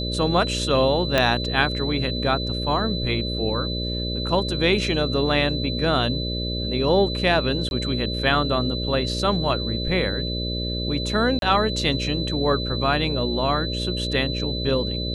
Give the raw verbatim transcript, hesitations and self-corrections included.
So much so that after we had got the farm paid for, the cultivation of the land begun, and the old cabins which we had found on the place somewhat repaired, we turned our attention toward providing a large, substantial building,